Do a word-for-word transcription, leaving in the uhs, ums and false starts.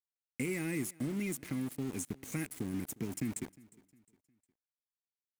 A I is only as powerful as the platform it's built into.